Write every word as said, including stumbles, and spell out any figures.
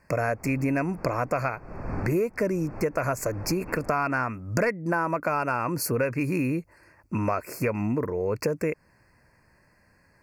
प्रतिदिनं प्रातः बेकरी इत्यतः सज्जीकृतानां ब्रेड् नामकानां सुरभिः मह्यं रोचते।